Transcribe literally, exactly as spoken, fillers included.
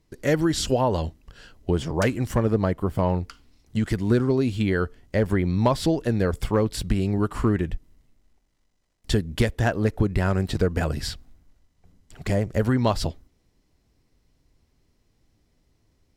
Every swallow was right in front of the microphone. You could literally hear every muscle in their throats being recruited to get that liquid down into their bellies. Okay? Every muscle.